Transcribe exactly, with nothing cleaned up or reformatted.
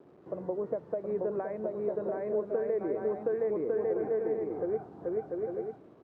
आपण बघू शकता की इथं लाईन इथं लाईन उसळलेली उसळलेली सगळी सगळी सगळी